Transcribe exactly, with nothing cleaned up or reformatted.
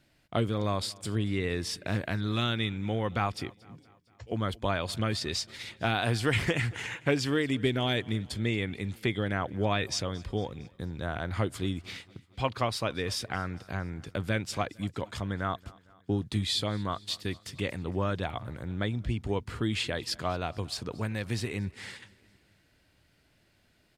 over the last three years and, and learning more about it almost by osmosis uh, has re- has really been eye-opening to me in, in figuring out why it's so important, and uh, and hopefully podcasts like this and and events like you've got coming up will do so much to, to getting the word out and, and making people appreciate Skylab, so that when they're visiting